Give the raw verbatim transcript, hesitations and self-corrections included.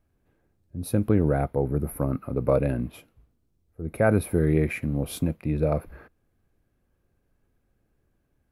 and simply wrap over the front of the butt ends. For the caddis variation, we'll snip these off